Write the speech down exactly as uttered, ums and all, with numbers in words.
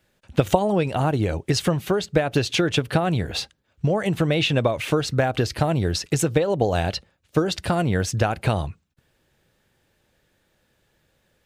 The following audio is from First Baptist Church of Conyers. More information about First Baptist Conyers is available at first conyers dot com.